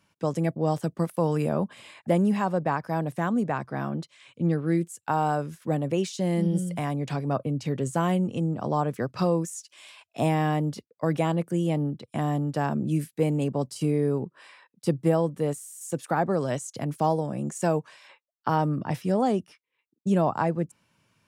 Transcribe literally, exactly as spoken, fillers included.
building up wealth, a portfolio. Then you have a background, a family background in your roots of renovations, mm. and you're talking about interior design in a lot of your posts, and organically, and and um, you've been able to to build this subscriber list and following. So um, I feel like, you know, I would